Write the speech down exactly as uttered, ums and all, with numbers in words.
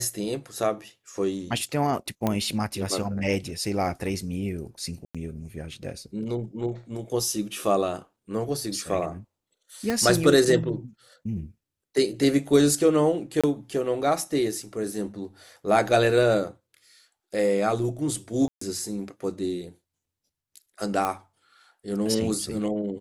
tempo, sabe? Foi. Mas tu tem uma, tipo, uma estimativa, assim, uma média, sei lá, três mil, cinco mil numa viagem dessa. Não, não, não consigo te falar. Não consigo te falar. Né? E assim, Mas, por eu... exemplo, hum. te, teve coisas que eu não, que eu, que eu não gastei, assim, por exemplo, lá a galera é, aluga uns bugs, assim, pra poder andar. Eu não, sim, uso, sim. Eu não,